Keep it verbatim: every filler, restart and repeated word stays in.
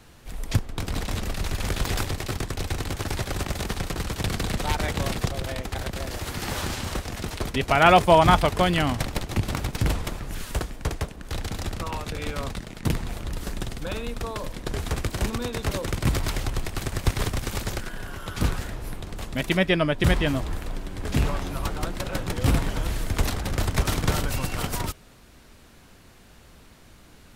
Dispara los fogonazos, coño. No, tío. Médico. Un médico. Me estoy metiendo, me estoy metiendo.